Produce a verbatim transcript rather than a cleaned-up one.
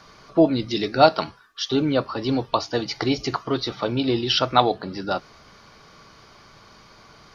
Помнить делегатам, что им необходимо поставить крестик против фамилии лишь одного кандидата.